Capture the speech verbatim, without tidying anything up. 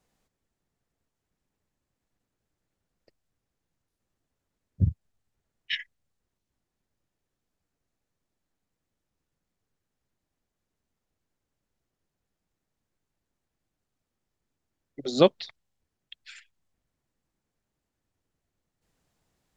بالظبط.